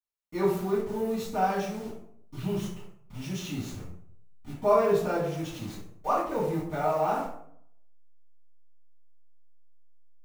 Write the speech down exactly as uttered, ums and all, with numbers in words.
eu fui para um estágio justo, de justiça. E qual era o estágio de justiça? A hora que eu vi o cara lá,